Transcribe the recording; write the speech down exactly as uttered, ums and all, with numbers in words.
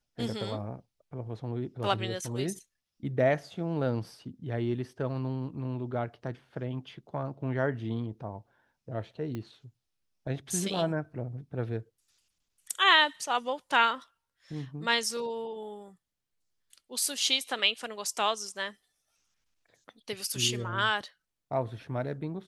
ainda Uhum. pela, pela Rua São Luís, pela Pela Avenida Avenida São São Luís, Luís. e desce um lance. E aí eles estão num, num lugar que tá de frente com, a- com um jardim e tal. Eu acho que é isso. A gente precisa ir lá, Sim. né, pra, pra ver. É, precisava voltar. Uhum. Mas o... os sushis também foram gostosos, né? Teve o Sushi, é. Sushimar. Ah, o Sushimar é bem gostoso.